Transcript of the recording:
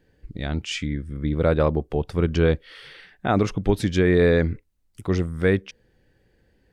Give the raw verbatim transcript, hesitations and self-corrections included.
Janči vyvrať alebo potvrdiť, že ja mám trošku pocit, že je akože väč...